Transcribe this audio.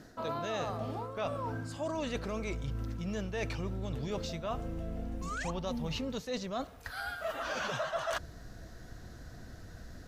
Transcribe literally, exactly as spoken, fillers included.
때문에 그러니까 서로 이제 그런 게 이, 있는데 결국은 우혁 씨가 저보다 더 힘도 세지만